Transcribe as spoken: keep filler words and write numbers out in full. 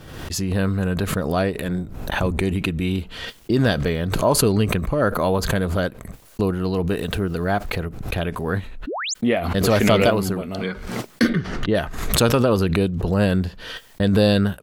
You see him in a different light and how good he could be in that band. Also, Linkin Park always kind of had floated a little bit into the rap category. Yeah. And so I thought that was a, yeah. yeah. So I thought that was a good blend. And then